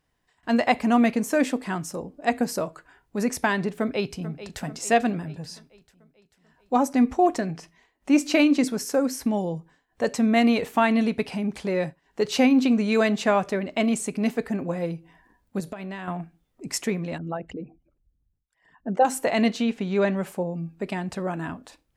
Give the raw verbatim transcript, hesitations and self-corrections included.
And the Economic and Social Council, ECOSOC, was expanded from eighteen to twenty-seven members. Whilst important, these changes were so small that to many it finally became clear that changing the U N Charter in any significant way was by now extremely unlikely. And thus the energy for U N reform began to run out.